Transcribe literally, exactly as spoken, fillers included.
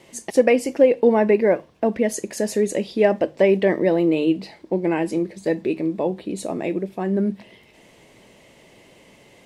So basically all my bigger L P S accessories are here, but they don't really need organising because they're big and bulky, so I'm able to find them.